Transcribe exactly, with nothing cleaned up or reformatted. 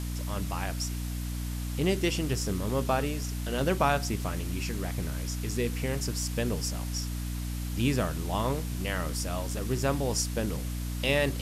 on biopsy. In addition to psammoma bodies, another biopsy finding you should recognize is the appearance of spindle cells. These are long, narrow cells that resemble a spindle, and